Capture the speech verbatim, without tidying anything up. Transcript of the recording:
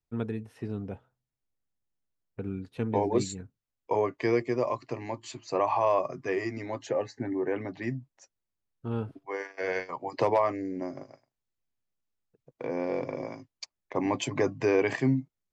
مدريد السيزون ده في هو الشامبيونز ليج بص، يعني. هو كده كده اكتر ماتش بصراحة ضايقني ماتش ارسنال وريال مدريد. اه. و... وطبعا آه، كان ماتش بجد رخم.